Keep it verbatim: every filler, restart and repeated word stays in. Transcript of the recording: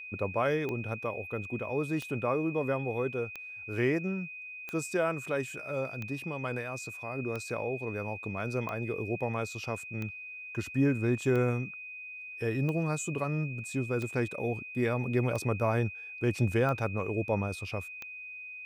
mit dabei und hat da auch ganz gute Aussicht. Und darüber werden wir heute reden. Christian, vielleicht äh, an dich mal meine erste Frage. Du hast ja auch, oder wir haben auch gemeinsam einige Europameisterschaften gespielt. Welche Erinnerung hast du dran? Beziehungsweise vielleicht auch, gehen wir erstmal dahin, welchen Wert hat eine Europameisterschaft?